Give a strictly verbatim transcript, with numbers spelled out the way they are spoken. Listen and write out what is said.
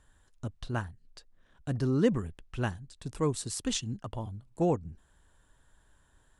A plant, a deliberate plant to throw suspicion upon Gordon.